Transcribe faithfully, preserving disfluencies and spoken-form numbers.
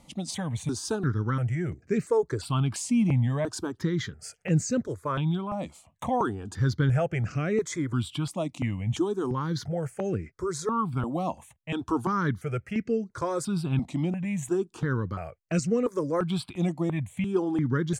services is centered around you. They focus on exceeding your expectations and simplifying your life. Corient has been helping high achievers just like you enjoy their lives more fully, preserve their wealth, and provide for the people, causes, and communities they care about. As one of the largest integrated fee-only registries